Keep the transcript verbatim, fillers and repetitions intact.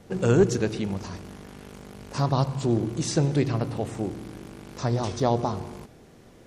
儿子的提摩太，他把主一生对他的托付，他要交棒，